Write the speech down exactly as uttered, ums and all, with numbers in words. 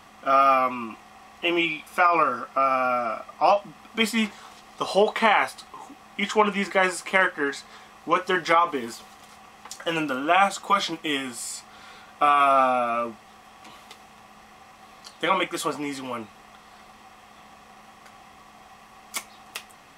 um, Amy Fowler, uh, all basically the whole cast, each one of these guys' characters, what their job is. And then the last question is, uh, I think I'll make this one an easy one.